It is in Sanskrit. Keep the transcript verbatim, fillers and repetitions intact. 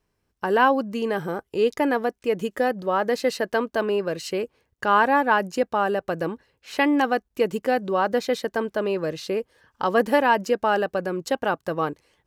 अलाउद्दीनः एकनवत्यधिक द्वादशशतं तमे वर्षे कारा राज्यपालपदं, षण्णवत्यधिक द्वादशशतं तमे वर्षे अवध राज्यपालपदं च प्राप्तवान्।